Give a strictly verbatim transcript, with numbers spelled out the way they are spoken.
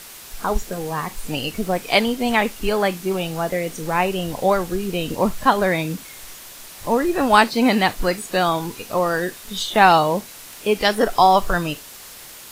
helps relax me. Because, like, anything I feel like doing, whether it's writing or reading or coloring or even watching a Netflix film or show, it does it all for me.